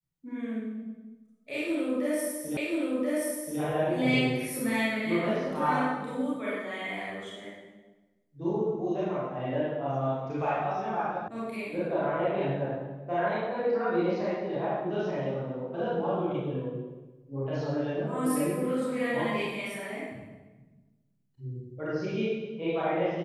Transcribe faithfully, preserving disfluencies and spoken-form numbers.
हम्म। एक लोटस एक लोटस याद आ रही मुझे। लेक सुना है मैंने, बट लोटस, वो हाँ। थोड़ा दूर पड़ता है यार वो शायद। दूर वो उधर पड़ता है, इधर अ, जो बाईपास है ना, बाईपास ओके। उधर कराड़िया के अंदर। कराड़िया के अंदर भी थोड़ा विलेज टाइप की जगह है, उधर साइड है, मतलब वो मतलब बहुत ब्यूटीफुल है वो, लोटस वाला जो है ना हाँ, वो उसके व्यू। फोटोज वगैरह मैंने बहुत। देखे हैं सारे। बट उसी की एक वाइल्ड लाइफ